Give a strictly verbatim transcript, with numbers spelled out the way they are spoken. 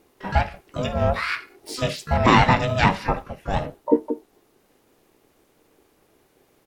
Aktiboa sistema eragina sortu zuen.